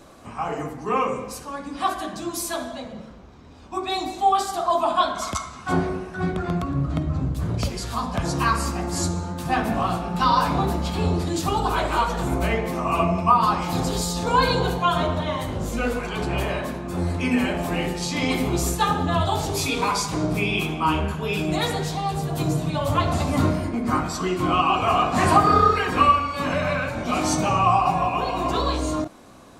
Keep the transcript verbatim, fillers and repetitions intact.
How you've grown. Scar, you have to do something. We're being forced to overhunt. She's got those assets. Them are mine. Well, the king control I have to make her mine. You're destroying the fine lands. No military in every chief. If we stop now, don't you see? She has to be my queen. There's a chance for things to be all right again. Got a sweet Nala. It's a written in the star. What are you doing?